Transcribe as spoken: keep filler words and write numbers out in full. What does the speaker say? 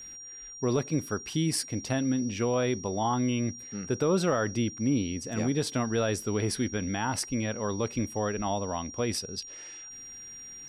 We're looking for peace, contentment, joy, belonging, mm. that those are our deep needs. And yeah. we just don't realize the ways we've been masking it or looking for it in all the wrong places.